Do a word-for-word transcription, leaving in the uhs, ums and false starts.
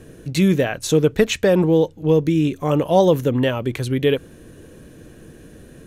do that. So the pitch bend will, will be on all of them now because we did it